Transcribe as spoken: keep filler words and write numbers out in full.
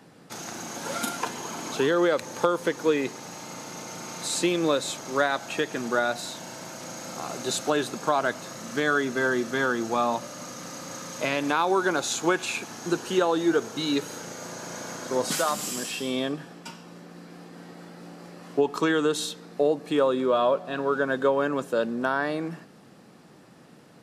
So here we have perfectly seamless wrapped chicken breasts. Uh, displays the product very, very, very well. And now we're gonna switch the P L U to beef. So we'll stop the machine. We'll clear this old P L U out, and we're gonna go in with a nine